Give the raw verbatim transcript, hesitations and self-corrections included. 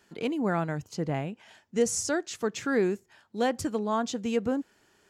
anywhere on earth today. This search for truth led to the launch of the Ubuntu